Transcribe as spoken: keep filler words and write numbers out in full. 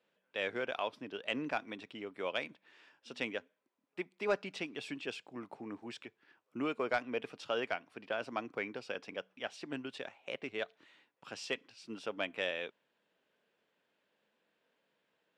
da jeg hørte afsnittet anden gang, mens jeg gik og gjorde rent, så tænkte jeg, det, det var de ting, jeg synes, jeg skulle kunne huske. Og nu er jeg gået i gang med det for tredje gang, fordi der er så mange pointer, så jeg tænker, jeg er simpelthen nødt til at have det her præsent, sådan så man kan